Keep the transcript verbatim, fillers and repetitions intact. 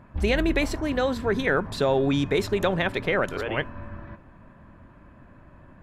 The enemy basically knows we're here, so we basically don't have to care at this Ready. point.